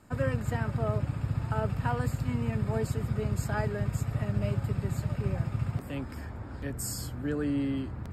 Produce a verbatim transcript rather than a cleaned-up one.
Another example of Palestinian voices being silenced and made to disappear. I think it's really